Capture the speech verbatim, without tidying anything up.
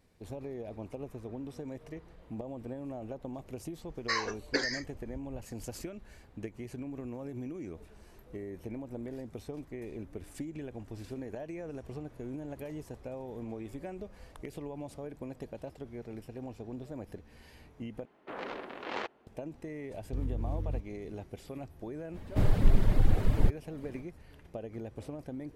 Empezar a contar este segundo semestre vamos a tener unos datos más precisos, pero claramente tenemos la sensación de que ese número no ha disminuido. Eh, tenemos también la impresión que el perfil y la composición etaria de las personas que viven en la calle se ha estado modificando. Eso lo vamos a ver con este catastro que realizaremos el segundo semestre. Y para... es importante hacer un llamado para que las personas puedan ir a ese albergue, para que las personas también